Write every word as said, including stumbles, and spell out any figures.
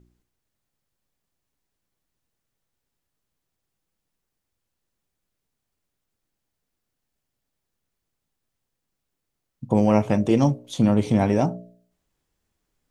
Como buen argentino, sin originalidad.